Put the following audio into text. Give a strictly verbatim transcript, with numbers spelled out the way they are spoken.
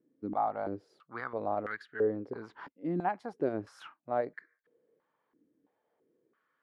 about us. We have a lot of experiences, and not just us. Like